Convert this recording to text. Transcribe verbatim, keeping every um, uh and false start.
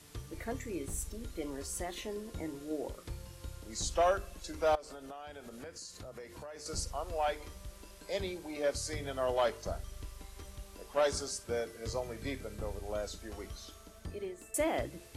The country is steeped in recession and war. We start two thousand nine in the midst of a crisis unlike any we have seen in our lifetime. A crisis that has only deepened over the last few weeks. It is said